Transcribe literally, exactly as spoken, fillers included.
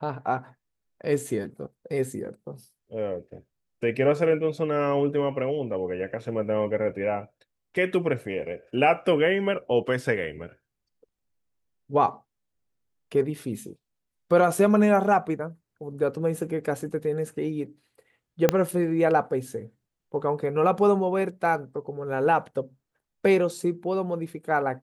Ah, ah, es cierto, es cierto. Ok. Te quiero hacer entonces una última pregunta porque ya casi me tengo que retirar. ¿Qué tú prefieres? ¿Laptop gamer o P C gamer? Wow, qué difícil. Pero así de manera rápida, como ya tú me dices que casi te tienes que ir, yo preferiría la P C, porque aunque no la puedo mover tanto como en la laptop, pero sí puedo modificarla